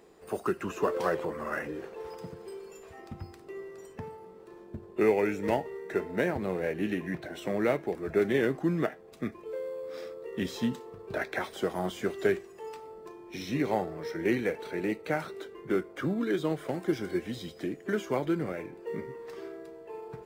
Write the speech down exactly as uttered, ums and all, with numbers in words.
pour que tout soit prêt pour Noël. Heureusement que Mère Noël et les lutins sont là pour me donner un coup de main. Hum. Ici, ta carte sera en sûreté. J'y range les lettres et les cartes de tous les enfants que je vais visiter le soir de Noël. Hum.